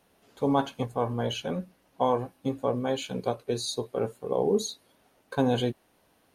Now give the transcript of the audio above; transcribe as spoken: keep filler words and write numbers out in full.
Too much information, or information that is superfluous, can reduce